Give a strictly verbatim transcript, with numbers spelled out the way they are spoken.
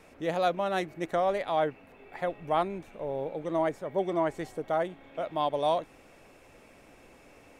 Yeah, hello, my name's Nick Harlett. I help run or organise, I've organised this today at Marble Arch.